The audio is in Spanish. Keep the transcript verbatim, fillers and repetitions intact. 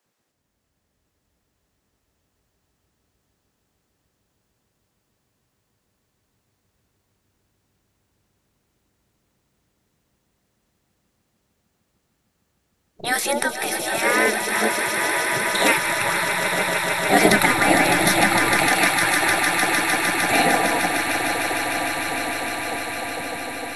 Yo siento que sería, ya, yo siento que la mayoría elegiría como que